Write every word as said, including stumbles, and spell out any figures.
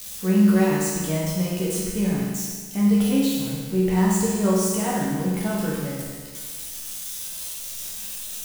Green grass began to make its appearance, and occasionally we passed a hill scatteringly covered with it.